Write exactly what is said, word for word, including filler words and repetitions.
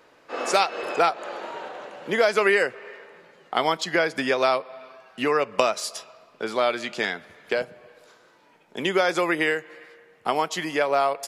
Stop, stop. You guys over here, I want you guys to yell out, "You're a bust," as loud as you can, okay? And you guys over here, I want you to yell out,